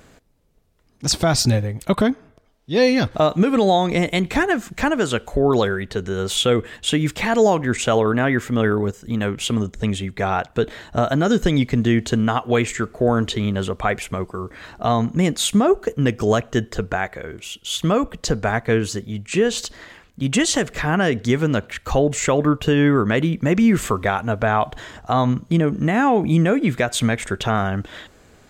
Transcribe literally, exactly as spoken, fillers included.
That's fascinating. Okay. Yeah, yeah. Uh, moving along, and, and kind of, kind of as a corollary to this. So, so you've cataloged your seller. Now you're familiar with, you know, some of the things you've got. But uh, another thing you can do to not waste your quarantine as a pipe smoker, um, man, smoke neglected tobaccos. Smoke tobaccos that you just. You just have kind of given the cold shoulder to, or maybe maybe you've forgotten about. Um, you know, now you know you've got some extra time.